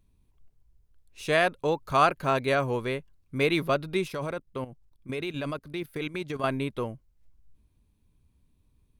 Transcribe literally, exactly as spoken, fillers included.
ਸ਼ੈਦ ਉਹ ਖਾਰ ਖਾ ਗਿਆ ਹੋਵੇ ਮੇਰੀ ਵਧਦੀ ਸ਼ੁਹਰਤ ਤੋਂ, ਮੇਰੀ ਲਮਕਦੀ ਫਿਲਮੀ ਜਵਾਨੀ ਤੋਂ.